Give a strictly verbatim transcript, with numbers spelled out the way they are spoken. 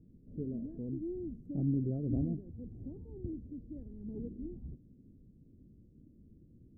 chill out, son. I'm nearly out of ammo. Someone needs to share ammo with me.